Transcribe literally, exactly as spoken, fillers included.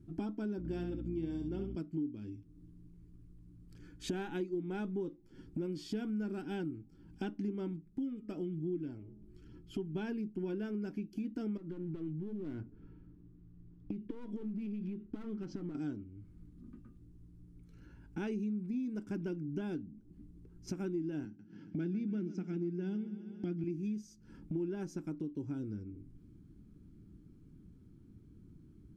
papalaganap niya ng patnubay. Siya ay umabot ng siyam na raan at limampung taong gulang, subalit walang nakikitang magandang bunga ito kundi higit pang kasamaan ay hindi nakadagdag sa kanila maliban sa kanilang paglihis mula sa katotohanan.